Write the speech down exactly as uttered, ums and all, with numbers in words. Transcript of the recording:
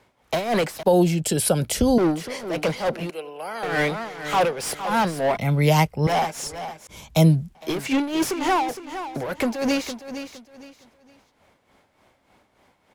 and expose you to some tools that can help you to learn how to respond more and react less. And if you need some help working through these